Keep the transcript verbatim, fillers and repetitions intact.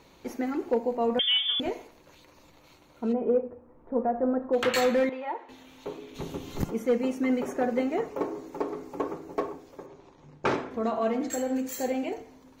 इसमें हम cocoa powder लेंगे। हमने एक छोटा चम्मच कोको पाउडर लिया, इसे भी इसमें मिक्स कर देंगे। थोड़ा ऑरेंज कलर मिक्स करेंगे